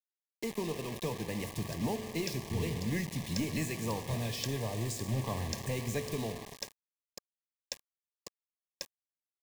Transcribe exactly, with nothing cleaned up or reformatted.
et qu'on aurait donc tort de bannir totalement, et je pourrais multiplier les exemples. Panaché, varié, c'est bon quand même. Exactement.